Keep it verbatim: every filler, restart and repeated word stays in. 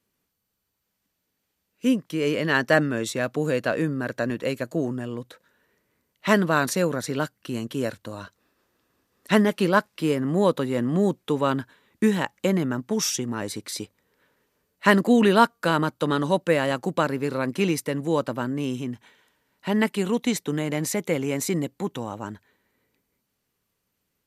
Hinkki ei enää tämmöisiä puheita ymmärtänyt eikä kuunnellut. Hän vaan seurasi lakkien kiertoa. Hän näki lakkien muotojen muuttuvan yhä enemmän pussimaisiksi. Hän kuuli lakkaamattoman hopea- ja kuparivirran kilisten vuotavan niihin. Hän näki rutistuneiden setelien sinne putoavan.